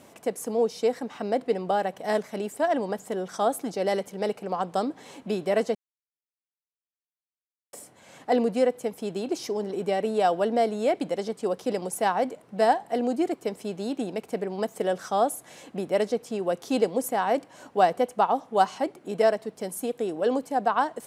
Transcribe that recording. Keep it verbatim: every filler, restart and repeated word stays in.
كتب سمو الشيخ محمد بن مبارك آل خليفة الممثل الخاص لجلالة الملك المعظم بدرجة المدير التنفيذي للشؤون الإدارية والمالية بدرجة وكيل مساعد، باء المدير التنفيذي لمكتب الممثل الخاص بدرجة وكيل مساعد، وتتبعه واحد إدارة التنسيق والمتابعة